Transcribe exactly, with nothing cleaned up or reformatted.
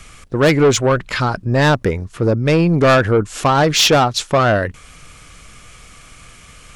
The regulars weren't caught napping, for the main guard heard five shots fired.